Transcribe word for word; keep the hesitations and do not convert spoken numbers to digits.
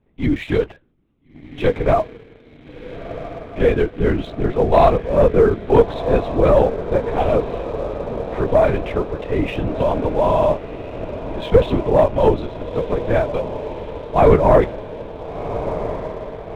you should check it out. Okay, there, there's there's a lot of other books as well that kind of provide interpretations on the law, especially with the law of Moses and stuff like that. But I would argue